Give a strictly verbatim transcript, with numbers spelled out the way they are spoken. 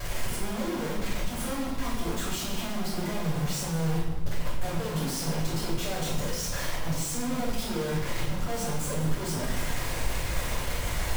Here in presence of the prisoner.